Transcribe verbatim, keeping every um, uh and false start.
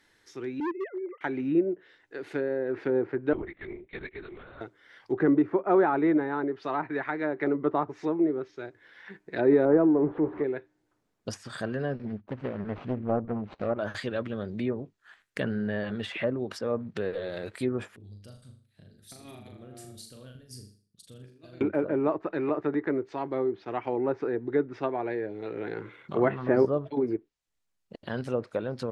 مصريين محليين في في في الدوري كان كده كده ما وكان بيفوق قوي علينا يعني بصراحة دي حاجة كانت بتعصبني بس يعني يلا مش مشكلة. بس خلينا نتفق ان فليك برضه المستوى الاخير قبل ما نبيعه كان مش حلو بسبب آه، كيروش في المنتخب. يعني نفس الولد في مستواه نزل مستواه نزل قوي ال- ال- ف اللقطة اللقطة دي كانت صعبة قوي بصراحة والله ص- بجد صعب عليا اه ما وحشة قوي بالظبط. قوي. يعني انت لو اتكلمت